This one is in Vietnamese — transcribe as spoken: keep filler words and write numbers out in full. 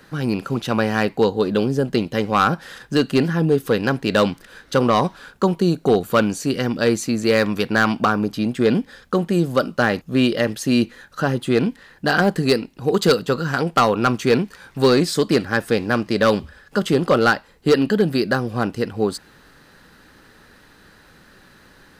hai nghìn không trăm hai mươi hai của Hội đồng nhân dân tỉnh Thanh Hóa dự kiến hai mươi phẩy năm tỷ đồng. Trong đó, công ty cổ phần xê em a xê giê em Việt Nam ba mươi chín chuyến, công ty vận tải vê em xê hai chuyến đã thực hiện hỗ trợ cho các hãng tàu năm chuyến với số tiền hai phẩy năm tỷ đồng. Các chuyến còn lại hiện các đơn vị đang hoàn thiện hồ sơ.